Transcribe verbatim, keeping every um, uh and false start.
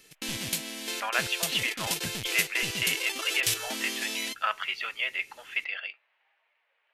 Dans l'action suivante, il est blessé et brièvement détenu, un prisonnier des Confédérés.